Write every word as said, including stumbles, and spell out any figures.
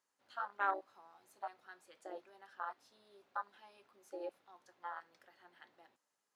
ทางเราขอแสดงความเสียใจด้วยนะคะที่ต้องให้คุณเซฟออกจากงานกระทันหันแบบ